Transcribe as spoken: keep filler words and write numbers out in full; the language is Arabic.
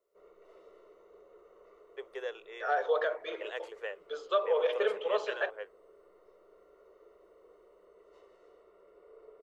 كده الايه آه هو كان بي... الاكل فعلا بالظبط، هو بيحترم تراث الاكل.